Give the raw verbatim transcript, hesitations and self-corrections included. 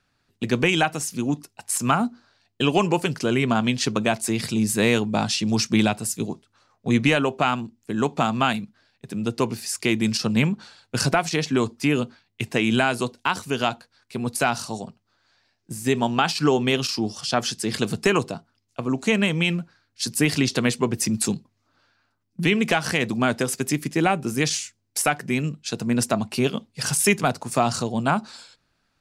לגבי עילת הסבירות עצמה, אלרון באופן כללי מאמין שבג"ץ צריך להיזהר בשימוש בעילת הסבירות. הוא הביע לא פעם ולא פעמיים את עמדתו בפסקי דין שונים, וכתב שיש להותיר את העילה הזאת אך ורק כמוצא אחרון. זה ממש לא אומר שהוא חשב שצריך לבטל אותה, אבל הוא כן האמין שצריך להשתמש בה בצמצום. ואם ניקח דוגמה יותר ספציפית אלעד, אז יש פסק דין שאתה מן הסתם מכיר, יחסית מהתקופה האחרונה,